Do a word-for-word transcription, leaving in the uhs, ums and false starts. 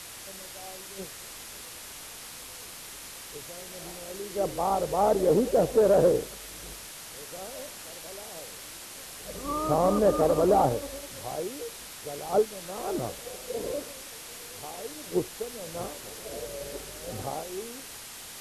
का बार बार यही कहते रहे, करबला है, सामने करबला है। भाई जलाल में ना आना, भाई गुस्से में ना, भाई